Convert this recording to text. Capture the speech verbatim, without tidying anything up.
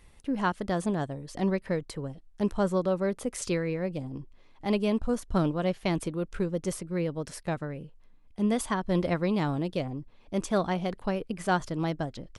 through half a dozen others, and recurred to it, and puzzled over its exterior again, and again postponed what I fancied would prove a disagreeable discovery. And this happened every now and again, until I had quite exhausted my budget.